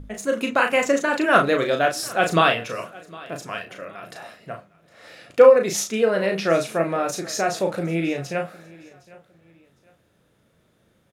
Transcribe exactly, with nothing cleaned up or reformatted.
It's the Geek Podcast. It's not too long. There we go. That's that's my intro. That's my intro. Not you know. Don't want to be stealing intros from uh, successful comedians. You know.